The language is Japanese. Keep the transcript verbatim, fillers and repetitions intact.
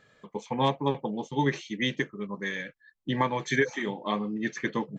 やっぱその後だとものすごく響いてくるので、今のうちですよ、あの身につけておく